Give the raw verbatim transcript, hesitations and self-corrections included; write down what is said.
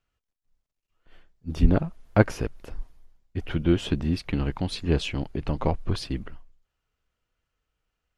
Dina accepte, et tous deux se disent qu'une réconciliation est encore possible.